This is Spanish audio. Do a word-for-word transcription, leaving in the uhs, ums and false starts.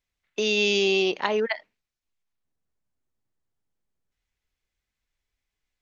Y hay una,